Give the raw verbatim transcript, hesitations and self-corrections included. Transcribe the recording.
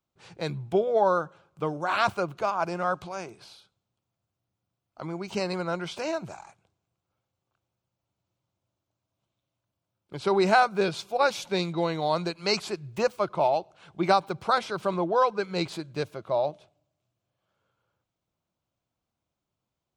and bore the wrath of God in our place. I mean, we can't even understand that. And so we have this flesh thing going on that makes it difficult. We got the pressure from the world that makes it difficult.